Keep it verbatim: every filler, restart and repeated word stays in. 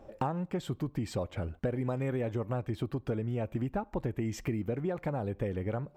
anche su tutti i social. Per rimanere aggiornati su tutte le mie attività potete iscrivervi al canale Telegram